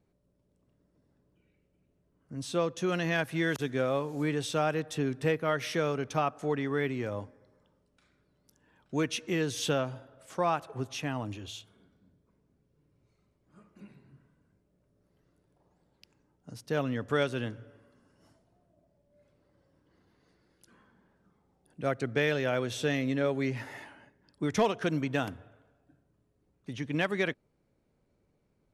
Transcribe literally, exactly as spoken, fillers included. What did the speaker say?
And so two and a half years ago, we decided to take our show to Top forty Radio, which is uh, fraught with challenges. I was telling your president, Doctor Bailey, I was saying, you know, we, we were told it couldn't be done, that you could never get a